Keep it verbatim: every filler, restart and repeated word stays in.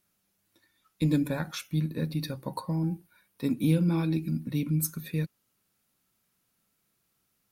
In dem Werk spielt er Dieter Bockhorn, den ehemaligen Lebensgefährten.